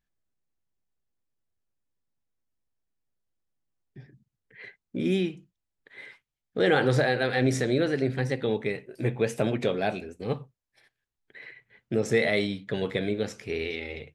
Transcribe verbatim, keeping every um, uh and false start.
Y bueno, a, los- a- a mis amigos de la infancia como que me cuesta mucho hablarles, ¿no? No sé, hay como que amigos que